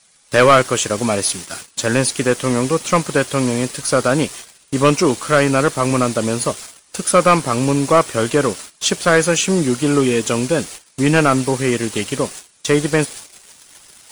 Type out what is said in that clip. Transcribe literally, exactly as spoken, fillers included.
대화할 것이라고 말했습니다. 젤렌스키 대통령도 트럼프 대통령의 특사단이 이번 주 우크라이나를 방문한다면서 특사단 방문과 별개로 십사에서 십육일로 예정된 유엔 안보회의를 계기로 제이디 벤스